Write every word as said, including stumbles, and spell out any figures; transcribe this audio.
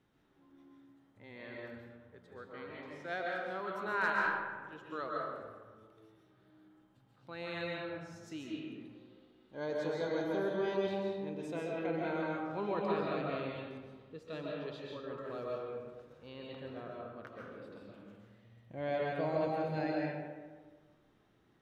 And it's working, except, no it's not, just broke. Plan C. Alright, so I got my third wind and decided to cut them out one more time by hand. This time with just quarter inch plywood, and it turned out much better this time. Alright, I'm calling it for the night.